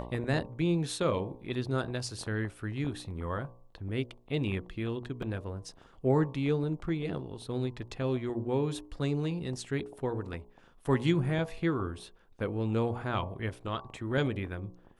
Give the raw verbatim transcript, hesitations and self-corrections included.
And that being so, it is not necessary for you, Signora, to make any appeal to benevolence, or deal in preambles, only to tell your woes plainly and straightforwardly. For you have hearers that will know how, if not to remedy them,